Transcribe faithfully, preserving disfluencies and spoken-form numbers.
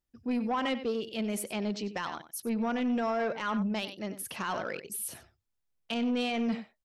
we want to be in this energy balance. We want to know our maintenance calories. And then